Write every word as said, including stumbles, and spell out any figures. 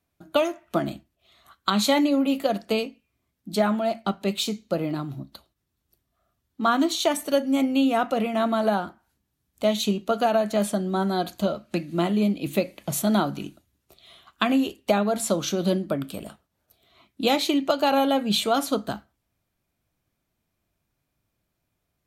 कळतपणे अशा निवडी करते ज्यामुळे अपेक्षित परिणाम होतो. मानसशास्त्रज्ञांनी या परिणामाला त्या शिल्पकाराच्या सन्मानार्थ पिग्मॅलियन इफेक्ट असं नाव दिलं आणि त्यावर संशोधन पण केलं. या शिल्पकाराला विश्वास होता